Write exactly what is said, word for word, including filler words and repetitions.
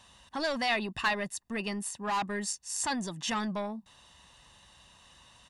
Hello there, you pirates, brigands, robbers, sons of John Bull.